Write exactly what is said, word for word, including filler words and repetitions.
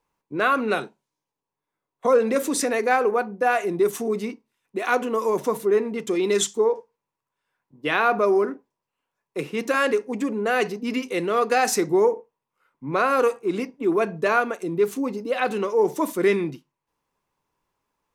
namnal hol ndefu Sénégal wadda e ndefuuji ɗe aduna o fof rendi to UNESCO jaabawol e hitande ujunnaaji ɗiɗi e noogase goo maaro e liɗɗi waddama e ndefuuji ɗi aduna o fof rendi